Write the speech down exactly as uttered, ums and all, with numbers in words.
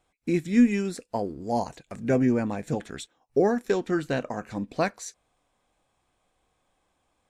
If you use a lot of W M I filters, or filters that are complex